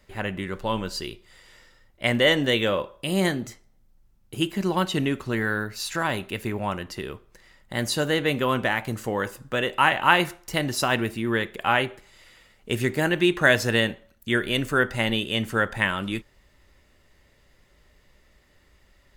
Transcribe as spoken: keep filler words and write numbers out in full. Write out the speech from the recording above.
how to do diplomacy. And then they go, and he could launch a nuclear strike if he wanted to. And so they've been going back and forth. But it, I, I tend to side with you, Rick. I, if you're going to be president, you're in for a penny, in for a pound. You